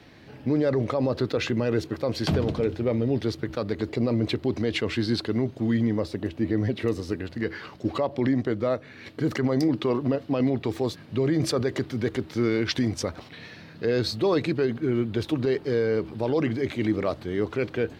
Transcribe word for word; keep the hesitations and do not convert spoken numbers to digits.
Nu ne aruncam atâta și mai respectam sistemul care trebuia mai mult respectat decât când am început meciul și zis că nu cu inima să câștige meciul ăsta, să câștige cu capul limpede, dar cred că mai mult, or, mai mult a fost dorința decât, decât știința. Sunt două echipe destul de valoric echilibrate. Eu cred că